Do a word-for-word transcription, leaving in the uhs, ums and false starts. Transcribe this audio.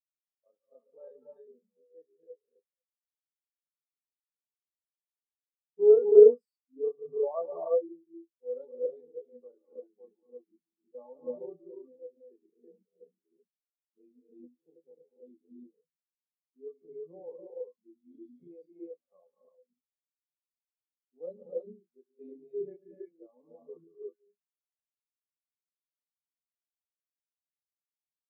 और supply line first you have to log on for a download you have to know the U P M account. Once the template is downloaded,